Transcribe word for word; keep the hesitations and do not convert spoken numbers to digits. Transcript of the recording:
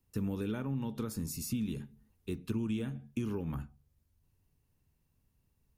Se modelaron otras en Sicilia, Etruria y Roma.